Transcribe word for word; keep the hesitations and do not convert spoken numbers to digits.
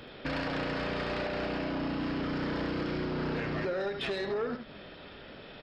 Third chamber.